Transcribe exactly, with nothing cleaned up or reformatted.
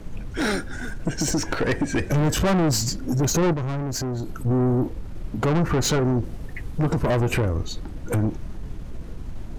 This is crazy. And what's funny is the story behind this is we were going for a certain, looking for other trailers, and